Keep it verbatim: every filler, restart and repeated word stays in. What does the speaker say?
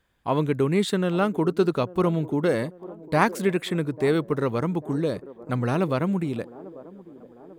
அவங்க டொனேஷன் எல்லாம் கொடுத்ததுக்கு அப்புறமும் கூட டேக்ஸ் டிடக்ஷனுக்கு தேவைப்படுற வரம்புக்குள்ள நம்மளால வர முடியல.